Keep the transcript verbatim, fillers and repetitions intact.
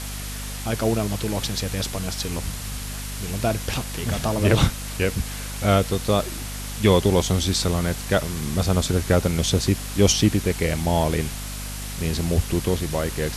aika unelmatuloksen sieltä Espanjasta silloin. Milloin tää nyt pelattiinkaan talvella. Jep, jep. Ää, tota, joo, tulos on siis sellainen, että kä- mä sanoisin, että käytännössä sit, jos City tekee maalin, niin se muuttuu tosi vaikeaksi